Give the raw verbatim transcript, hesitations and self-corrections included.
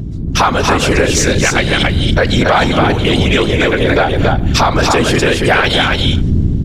他们这群人是压抑，一八一八年、一六年、六年代，他们这群人压抑。